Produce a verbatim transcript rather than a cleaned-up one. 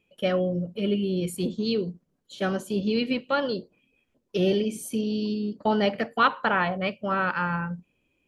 que é um, ele, esse rio, chama-se Rio Ivipani. Ele se conecta com a praia, né? Com a, a,